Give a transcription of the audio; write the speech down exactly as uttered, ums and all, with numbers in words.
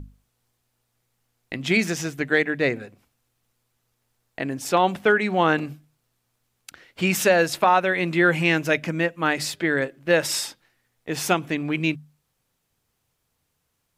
And Jesus is the greater David. And in Psalm thirty-one, he says, Father, into your hands I commit my spirit. This is something we need.